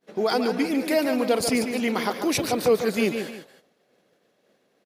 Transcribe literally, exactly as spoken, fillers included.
هو أنه بإمكان المدرسين اللي ما حقوش ال خمسة وثلاثين